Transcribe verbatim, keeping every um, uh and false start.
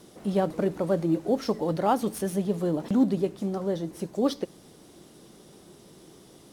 І я при проведенні обшуку одразу це заявила. Люди, яким належать ці кошти,